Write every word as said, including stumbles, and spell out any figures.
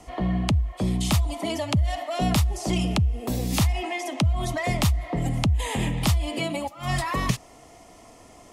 Show me things I've never seen. Hey, Mister Postman, can you give me one eye?